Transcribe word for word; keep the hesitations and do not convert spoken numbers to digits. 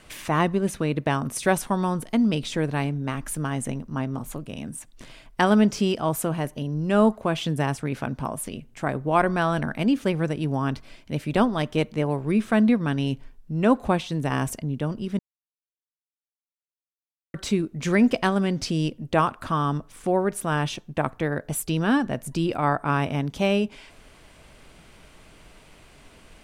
fabulous way to balance stress hormones and make sure that I am maximizing my muscle gains. L M N T also has a no questions asked refund policy. Try watermelon or any flavor that you want, and if you don't like it, they will refund your money, no questions asked, and you don't even to drinklmnt.com forward slash Doctor Estima. That's D R I N K.